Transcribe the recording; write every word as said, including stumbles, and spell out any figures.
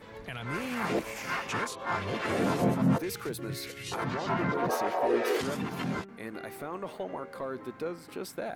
And I mean, just look. This Christmas, I wanted a way to say thanks for everything, and I found a Hallmark card that does just that.